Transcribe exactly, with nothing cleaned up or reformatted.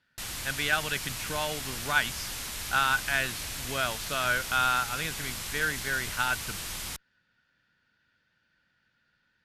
and be able to control the race uh, as well. So uh, I think it's going to be very, very hard to